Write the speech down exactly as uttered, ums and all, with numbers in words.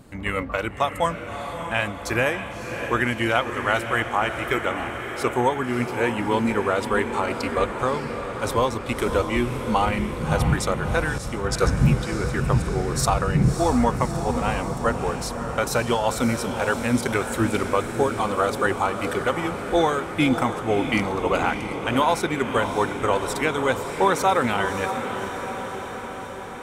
a new embedded platform. And today, we're going to do that with the Raspberry Pi Pico W. So for what we're doing today, you will need a Raspberry Pi Debug Pro, as well as a Pico W. Mine has pre-soldered headers, yours doesn't need to if you're comfortable with soldering, or more comfortable than I am with breadboards. That said, you'll also need some header pins to go through the debug port on the Raspberry Pi Pico W, or being comfortable with being a little bit hacky. And you'll also need a breadboard to put all this together with, or a soldering iron if